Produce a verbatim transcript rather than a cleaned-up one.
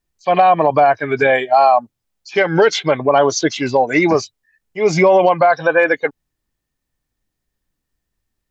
phenomenal back in the day. Um, Tim Richmond, when I was six years old, he was he was the only one back in the day that could